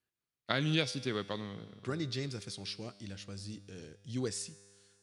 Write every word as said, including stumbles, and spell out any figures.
À l'université, ouais, pardon. Bronny James a fait son choix, il a choisi euh, U S C.